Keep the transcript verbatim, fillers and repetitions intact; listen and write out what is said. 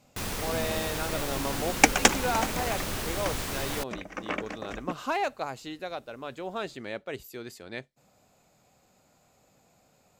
これなんだろうな、まあ、目的が早く怪我をしないようにっていうことなんで、まあ、早く走りたかったら、まあ、上半身もやっぱり必要ですよね。